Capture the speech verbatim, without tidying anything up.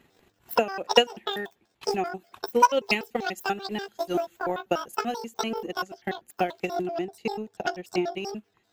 So it doesn't hurt, you know, it's a little advanced for my son right now, he's only four, but some of these things, it doesn't hurt to start getting them into, to understanding